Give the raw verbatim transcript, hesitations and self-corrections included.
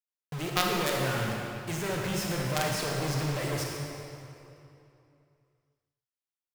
The other way around, is there a piece of advice or wisdom that you're